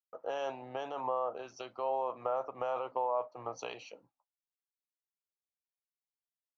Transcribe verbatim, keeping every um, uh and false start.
and minima is the goal of mathematical optimization.